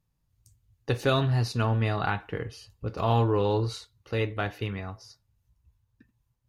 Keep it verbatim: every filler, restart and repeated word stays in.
The film has no male actors, with all roles played by females.